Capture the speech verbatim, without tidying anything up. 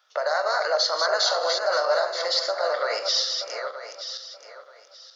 Parava la setmana següent de la gran festa dels Reis.